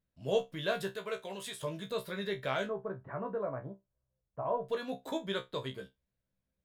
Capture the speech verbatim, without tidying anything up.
ମୋ ପିଲା ଯେତେବେଳେ କୌଣସି ସଙ୍ଗୀତ ଶ୍ରେଣୀରେ ଗାୟନ ଉପରେ ଧ୍ୟାନ ଦେଲା ନାହିଁ, ତା' ଉପରେ ମୁଁ ଖୁବ୍ ବିରକ୍ତ ହୋଇଗଲି।